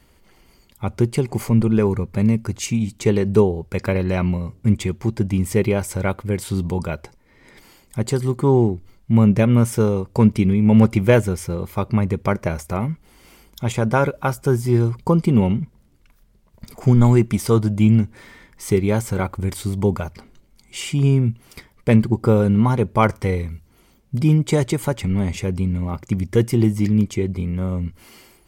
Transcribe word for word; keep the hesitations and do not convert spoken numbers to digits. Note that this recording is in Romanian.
Atât cel cu fondurile europene, cât și cele două pe care le-am început din seria Sărac versus Bogat. Acest lucru mă îndeamnă să continui, mă motivează să fac mai departe asta. Așadar, astăzi continuăm cu un nou episod din seria Sărac versus Bogat. Și pentru că în mare parte din ceea ce facem noi așa, din activitățile zilnice, din